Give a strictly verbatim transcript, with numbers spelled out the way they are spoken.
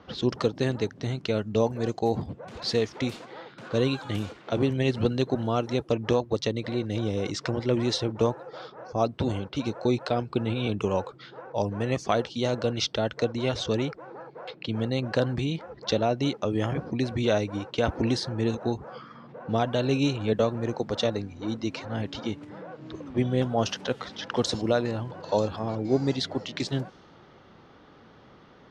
Shoot करते हैं, देखते हैं क्या डॉग मेरे को सेफ्टी करेगी कि नहीं। अभी मैंने इस बंदे को मार दिया पर डॉग बचाने के लिए नहीं आया, इसका मतलब ये सब डॉग फालतू हैं, ठीक है, कोई काम का नहीं है डॉग। और मैंने फ़ाइट किया, गन स्टार्ट कर दिया, सॉरी कि मैंने गन भी चला दी। अब यहाँ पे पुलिस भी आएगी, क्या पुलिस मेरे को मार डालेगी या डॉग मेरे को बचा लेंगे, यही देखना है, ठीक है। तो अभी मैं मॉन्स्टर ट्रक चिटकोट से बुला ले रहा हूँ। और हाँ, वो मेरी स्कूटी किसने